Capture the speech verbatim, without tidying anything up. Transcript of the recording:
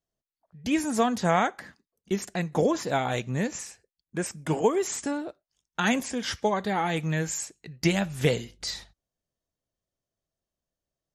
Diesen Sonntag ist ein Großereignis, das größte Einzelsportereignis der Welt.